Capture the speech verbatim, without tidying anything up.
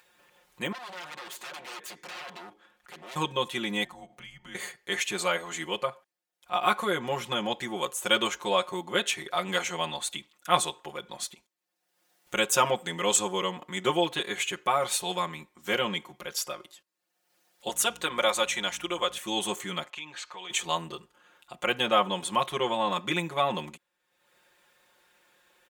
Nemali náhodou starí gréci pravdu, keď nehodnotili niekoho príbeh ešte za jeho života? A ako je možné motivovať stredoškolákov k väčšej angažovanosti a zodpovednosti? Pred samotným rozhovorom mi dovolte ešte pár slovami Veroniku predstaviť. Od septembra začína študovať filozofiu na King's College London a prednedávnom zmaturovala na bilingválnom